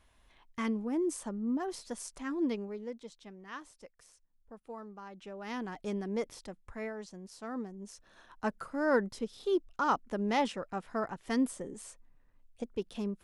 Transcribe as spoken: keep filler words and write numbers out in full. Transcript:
and win some most astounding religious gymnastics performed by Joanna in the midst of prayers and sermons occurred to heap up the measure of her offenses. It became